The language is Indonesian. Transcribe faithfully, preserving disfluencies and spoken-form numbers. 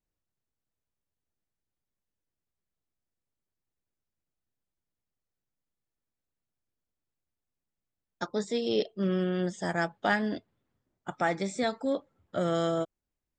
Aku sih mm, sarapan apa aja sih aku?